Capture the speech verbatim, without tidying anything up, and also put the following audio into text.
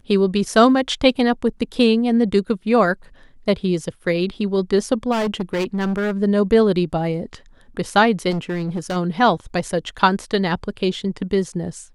He will be so much taken up with the king and the Duke of York that he is afraid he will disoblige a great number of the nobility by it, besides injuring his own health by such constant application to business.